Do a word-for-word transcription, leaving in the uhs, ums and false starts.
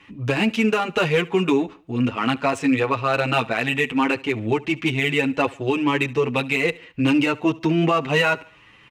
ಬ್ಯಾಂಕಿಂದ ಅಂತ ಹೇಳ್ಕೊಂಡು ಒಂದ್ ಹಣಕಾಸಿನ ವ್ಯವಹಾರನ ವ್ಯಾಲಿಡೇಟ್ ಮಾಡಕ್ಕೆ ಒ ಟಿ ಪಿ ಹೇಳಿ ಅಂತ ಫೋನ್ ಮಾಡಿದ್ದೋರ್ ಬಗ್ಗೆ ನಂಗ್ಯಾಕೋ ತುಂಬಾ ಭಯ.